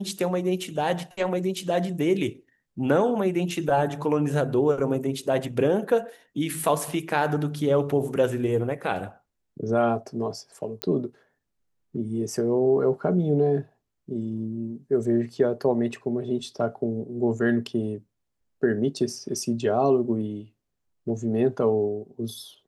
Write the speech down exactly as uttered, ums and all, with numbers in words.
ter uma identidade que é uma identidade dele, não uma identidade colonizadora, uma identidade branca e falsificada do que é o povo brasileiro, né, cara? Exato, nossa, você falou tudo. E esse é o, é o caminho, né? E eu vejo que atualmente, como a gente está com um governo que permite esse, esse diálogo e movimenta o- os,